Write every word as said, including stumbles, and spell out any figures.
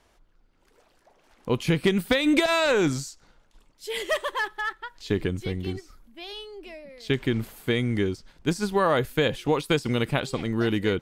Oh, chicken fingers! Chicken fingers. Chicken fingers. Chicken fingers. This is where I fish. Watch this. I'm going to catch something really good.